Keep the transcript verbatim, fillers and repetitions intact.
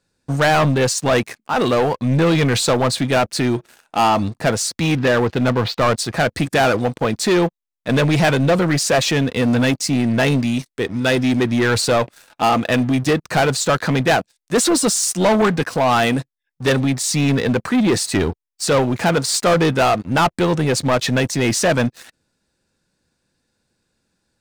round this, like, I don't know, a million or so once we got to um, kind of speed there with the number of starts. It kind of peaked out at one point two. And then we had another recession in the nineteen ninety, ninety mid-year or so, um, and we did kind of start coming down. This was a slower decline than we'd seen in the previous two. So we kind of started um, not building as much in nineteen eighty-seven.